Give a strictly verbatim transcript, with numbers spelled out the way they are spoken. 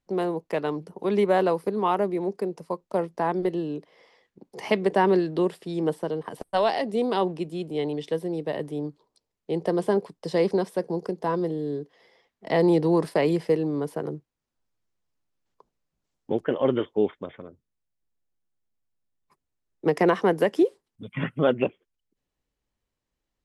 باتمان والكلام ده. قُل لي بقى لو فيلم عربي ممكن تفكّر تعمل تحب تعمل دور فيه مثلًا ح سواء قديم أو جديد يعني مش لازم يبقى قديم، أنت مثلًا كنت شايف نَفْسك ممكن تعمل أنهي دور في أي فيلم مثلًا؟ ممكن أرض الخوف مثلًا. مكان أحمد زكي؟ مكان أحمد زكي.